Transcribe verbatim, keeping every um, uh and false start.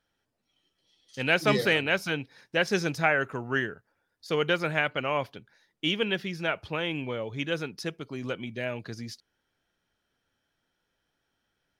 And that's what yeah. I'm saying. That's in that's his entire career. So it doesn't happen often. Even if he's not playing well, he doesn't typically let me down because he's